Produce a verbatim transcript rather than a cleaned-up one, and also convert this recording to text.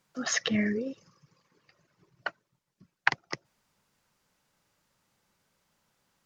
Scary.